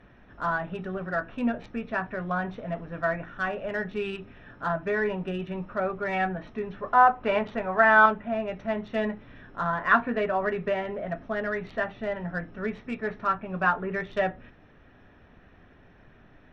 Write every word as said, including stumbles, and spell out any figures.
Uh, he delivered our keynote speech after lunch, and it was a very high energy, uh, very engaging program. The students were up, dancing around, paying attention. Uh, after they'd already been in a plenary session and heard three speakers talking about leadership,